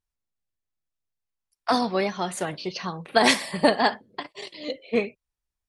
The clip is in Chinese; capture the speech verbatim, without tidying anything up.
哦，我也好喜欢吃肠饭。